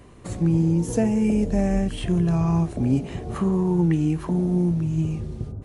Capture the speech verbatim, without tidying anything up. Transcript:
Me say that you love me, fool me, fool me.